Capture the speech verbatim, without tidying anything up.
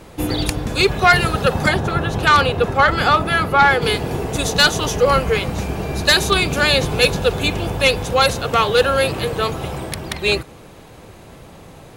We partnered with the Prince George's County Department of the Environment to stencil storm drains. Stenciling drains makes the people think twice about littering and dumping. We